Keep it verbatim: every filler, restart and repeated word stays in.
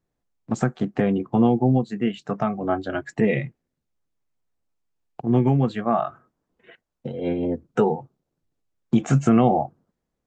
まあ、さっき言ったように、このご文字で一単語なんじゃなくて、このご文字は、えーっと、いつつつの